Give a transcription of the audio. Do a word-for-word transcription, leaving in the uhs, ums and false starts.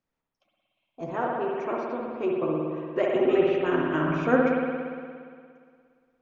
It had been trusting people, the Englishman answered.